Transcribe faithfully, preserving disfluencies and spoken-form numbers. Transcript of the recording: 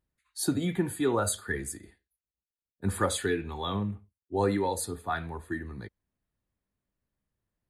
so that you can feel less crazy and frustrated and alone, while you also find more freedom and make